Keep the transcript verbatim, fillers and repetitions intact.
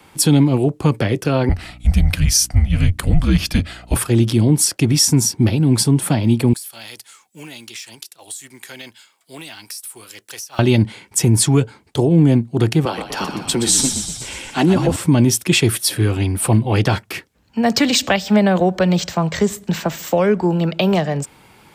zu einem Europa beitragen, in dem Christen ihre Grundrechte auf Religions-, Gewissens-, Meinungs- und Vereinigungsfreiheit uneingeschränkt ausüben können, ohne Angst vor Repressalien, Zensur, Drohungen oder Gewalt haben zu müssen. Anja Hoffmann ist Geschäftsführerin von EUDAC. Natürlich sprechen wir in Europa nicht von Christenverfolgung im engeren